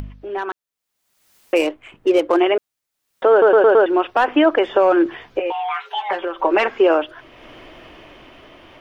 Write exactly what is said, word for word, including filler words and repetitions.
una manera de y de poner en todo, todo, todo el mismo espacio, que son eh, las tiendas, los comercios,